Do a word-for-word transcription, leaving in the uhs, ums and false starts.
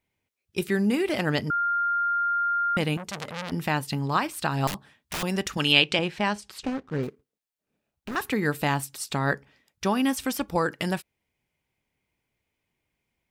If you're new to intermittent committing to the intermittent fasting lifestyle, join the twenty-eight day Fast Start group. After your fast start, join us for support in the